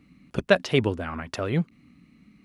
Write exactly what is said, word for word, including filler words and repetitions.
Put that table down, I tell you.